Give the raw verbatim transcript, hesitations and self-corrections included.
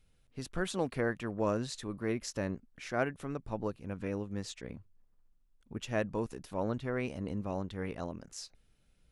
His personal character was, to a great extent, shrouded from the public in a veil of mystery, which had both its voluntary and involuntary elements.